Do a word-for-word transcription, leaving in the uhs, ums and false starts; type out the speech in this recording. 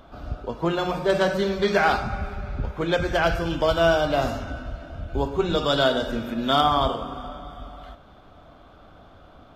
وكل محدثة بدعة وكل بدعة ضلالة وكل ضلالة في النار.